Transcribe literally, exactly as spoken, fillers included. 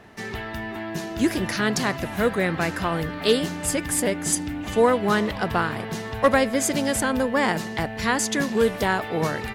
You can contact the program by calling eight six six, four one, A B I D E or by visiting us on the web at pastor wood dot org.